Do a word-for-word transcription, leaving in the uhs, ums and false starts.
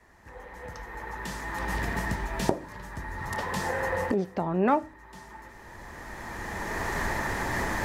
il tonno,